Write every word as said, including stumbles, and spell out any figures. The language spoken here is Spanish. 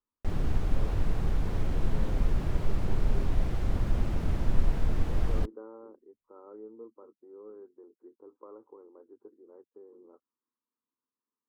Ahorita estaba viendo el partido del, del Crystal Palace con el Manchester United en la